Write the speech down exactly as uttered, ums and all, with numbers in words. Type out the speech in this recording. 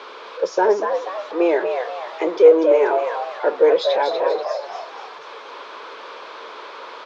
The Sun, Mirror, and Daily Mail are British tabloids.